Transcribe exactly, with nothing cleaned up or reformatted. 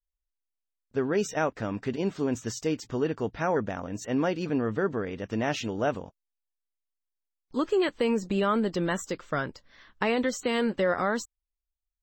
The race outcome could influence the state's political power balance and might even reverberate at the national level. Looking at things beyond the domestic front, I understand there are